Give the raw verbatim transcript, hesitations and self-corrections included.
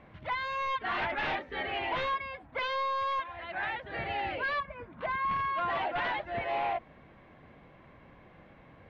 dead? Diversity! What is dead? Diversity! What is dead? Diversity!